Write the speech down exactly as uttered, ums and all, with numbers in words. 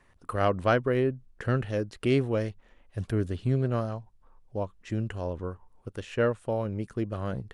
The crowd vibrated, turned heads, gave way, and through the human aisle walked June Tolliver, with the sheriff following meekly behind.